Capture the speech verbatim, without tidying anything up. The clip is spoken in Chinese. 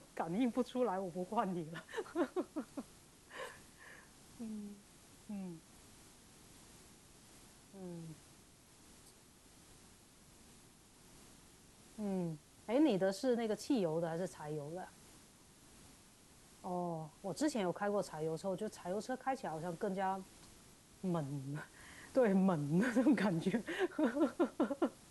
感应不出来，我不换你了。嗯嗯嗯嗯，哎，你的是那个汽油的还是柴油的啊？哦，我之前有开过柴油车，我觉得柴油车开起来好像更加猛，对，猛的那种感觉。